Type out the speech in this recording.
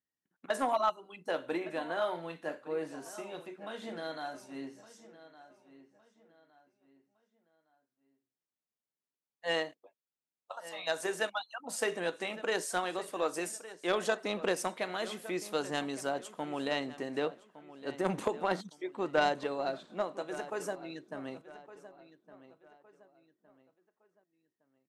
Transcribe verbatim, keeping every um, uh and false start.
Mas não rolava muita briga, não? Muita coisa assim? Eu fico imaginando às vezes. É, assim, às vezes é mais, eu não sei também, eu tenho impressão, igual você falou, às vezes eu já tenho impressão que é mais difícil fazer amizade com mulher, entendeu? Eu tenho um pouco mais de dificuldade, eu acho. Não, talvez é coisa minha também.